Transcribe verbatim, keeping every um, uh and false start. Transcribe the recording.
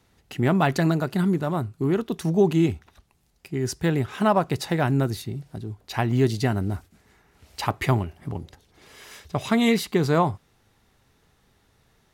기묘한 말장난 같긴 합니다만 의외로 또 두 곡이 그 스펠링 하나밖에 차이가 안 나듯이 아주 잘 이어지지 않았나 자평을 해봅니다. 자, 황혜일 씨께서요.